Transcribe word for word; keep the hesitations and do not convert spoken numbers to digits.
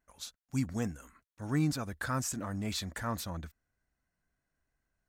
we win them. Marines are the constant our nation counts on to